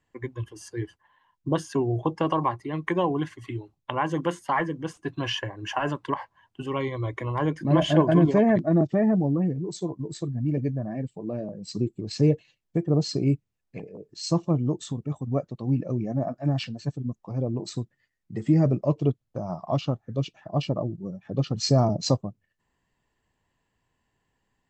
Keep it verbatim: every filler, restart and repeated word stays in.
جدا في الصيف. بس وخد تلات أربع أيام كده ولف فيهم. أنا عايزك بس عايزك بس تتمشى، يعني مش عايزك تروح تزور أي أماكن، أنا عايزك ما انا تتمشى انا أنا وتقول لي رأيك. فاهم انا فاهم والله. الاقصر الاقصر جميله جدا، عارف والله يا صديقي. بس هي فكره بس ايه، آه، السفر الاقصر بياخد وقت طويل قوي. انا انا عشان اسافر من القاهره الاقصر، ده فيها بالقطر بتاع عشر حداشر عشر او حداشر ساعه سفر.